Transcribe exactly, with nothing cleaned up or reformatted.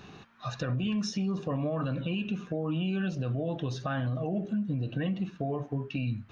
After being sealed for more than eighty-four years, the vault was finally opened in the twenty-four fourteen.